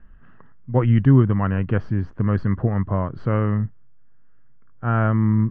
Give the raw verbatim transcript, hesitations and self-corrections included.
what you do with the money, I guess, is the most important part. So um